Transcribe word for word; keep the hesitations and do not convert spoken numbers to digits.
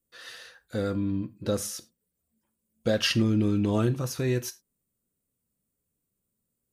ähm, das Badge null null neun, was wir jetzt